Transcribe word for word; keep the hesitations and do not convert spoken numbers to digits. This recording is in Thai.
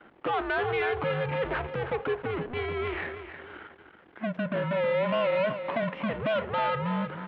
ก่อนหน้านี้กูจะแค่ทำตัวปกติดีใครจะไปรู้นะว่าคงเขียนแบบนั้น